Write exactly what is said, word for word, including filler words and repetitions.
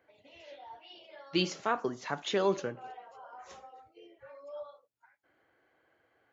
These families have children.